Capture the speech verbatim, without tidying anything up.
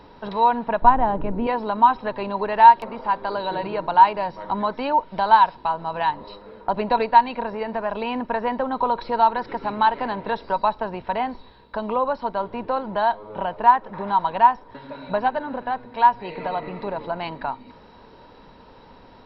Esbón prepara aquest dies la mostra que inaugurarà aquest dissabte a la Galeria Palaires amb motiu de l'Art Palma Branch. El pintor britànic resident a Berlín presenta una col·lecció d'obres que s'emmarquen en tres propostes diferents que engloba sota el títol de Retrat d'un home gras, basat en un retrat clàssic de la pintura flamenca.